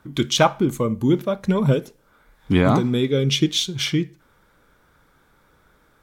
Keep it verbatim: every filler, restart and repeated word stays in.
der Chapel von einem Bub weggenommen hat. Ja. Und dann mega einen Shit, Shit.